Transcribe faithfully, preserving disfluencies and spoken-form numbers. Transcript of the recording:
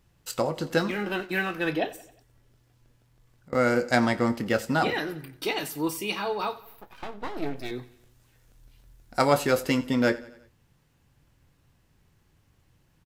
started them. You're not gonna, you're not gonna guess? Uh, am I going to guess now? Yeah, guess. We'll see how, how, how well you do. I was just thinking that